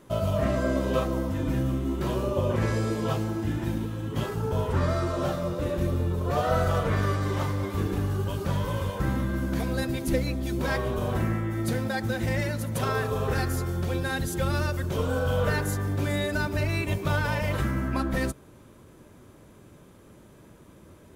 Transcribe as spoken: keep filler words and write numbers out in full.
Take you back, turn back the hands of time. That's when I discovered, that's when I made it mine. My pants